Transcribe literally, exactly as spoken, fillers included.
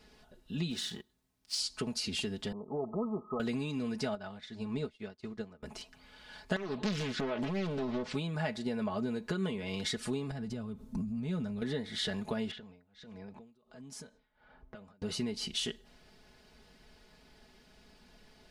历史中启示的真理。我不是说灵运动的教导和实行没有需要纠正的问题，但是我必须说，灵运动和福音派之间的矛盾的根本原因是福音派的教会没有能够认识神关于圣灵和圣灵的工作、恩赐等很多新的启示。